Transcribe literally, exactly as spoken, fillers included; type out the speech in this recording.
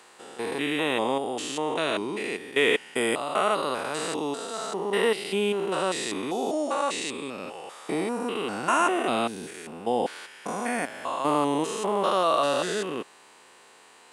も